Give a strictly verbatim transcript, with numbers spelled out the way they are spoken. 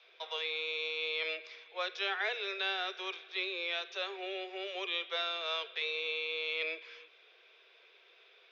عظيم وجعلنا ذريته هم الباقين